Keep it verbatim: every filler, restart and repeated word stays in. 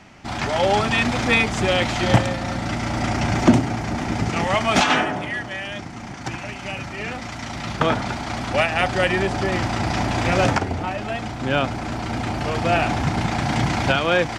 Rolling in the big section. So we're almost done here, man. So you know what you gotta do? What? What? After I do this big, you know that Highland? Yeah. Go that. That way?